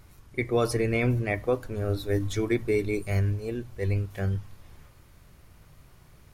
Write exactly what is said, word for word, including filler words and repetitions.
It was renamed Network News with Judy Bailey and Neil Billington.